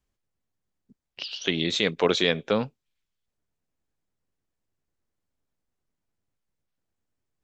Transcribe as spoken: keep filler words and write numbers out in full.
Sí, cien por ciento.